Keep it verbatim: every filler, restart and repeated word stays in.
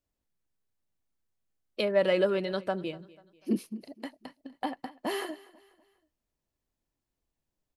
Es verdad, y los venenos también.